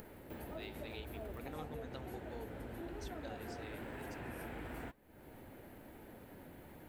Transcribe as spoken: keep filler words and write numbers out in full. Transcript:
de, de gaming. ¿Por qué no me comentas un poco acerca de ese, de ese?